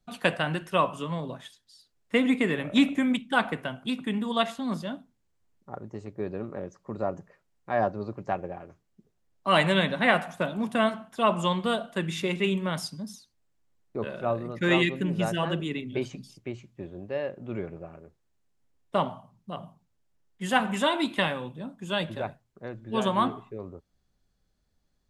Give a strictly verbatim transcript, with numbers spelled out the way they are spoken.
Hakikaten de Trabzon'a ulaştınız. Tebrik ederim. İlk gün bitti hakikaten. İlk günde ulaştınız ya. Abi teşekkür ederim. Evet, kurtardık. Hayatımızı kurtardık abi. Aynen öyle. Hayat kurtardık. Muhtemelen Trabzon'da tabii şehre inmezsiniz. Yok, Ee, Trabzon'da köye Trabzon yakın değil hizada zaten bir yere inersiniz. Beşik Beşikdüzü'nde duruyoruz abi. Tamam. Tamam. Güzel güzel bir hikaye oldu ya. Güzel hikaye. Güzel. Evet, O güzel bir zaman şey oldu.